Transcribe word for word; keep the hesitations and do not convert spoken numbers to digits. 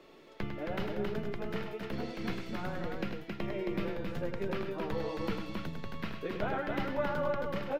They married well.